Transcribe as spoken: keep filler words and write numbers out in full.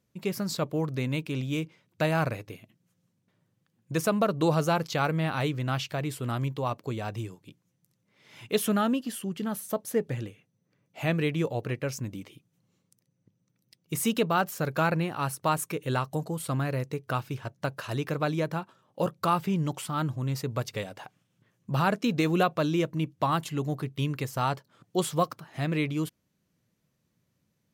Communication support देने के लिए तैयार रहते हैं। दिसंबर दो हज़ार चार में आई विनाशकारी सुनामी तो आपको याद ही होगी। इस सुनामी की सूचना सबसे पहले हैम रेडियो ऑपरेटर्स ने दी थी। इसी के बाद सरकार ने आसपास के इलाकों को समय रहते काफी हद तक खाली करवा लिया था और काफी नुकसान होने से बच गया था। भारती देवुलापल्ली अपनी पांच लोगों की टीम के साथ उस वक्त हैम रेडियो